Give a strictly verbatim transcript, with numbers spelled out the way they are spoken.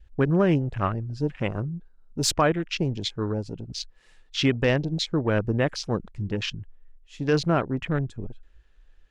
When laying time is at hand, the spider changes her residence. She abandons her web in excellent condition. She does not return to it.